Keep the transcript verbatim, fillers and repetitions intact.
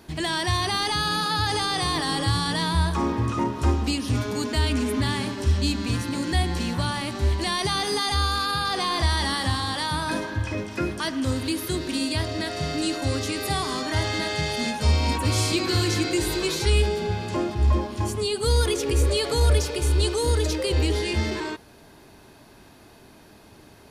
La la la la la la la la la. Бежит куда не знает и песню напевает. Ла ла ла ла ла ла ла ла ла. Одной в лесу приятно, не хочется обратно. Снежок лицо щекочет и смешит. Снегурочка, Снегурочка, Снегурочка бежит.